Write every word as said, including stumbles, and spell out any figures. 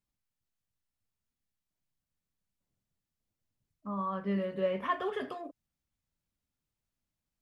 哦，对对对，它都是东。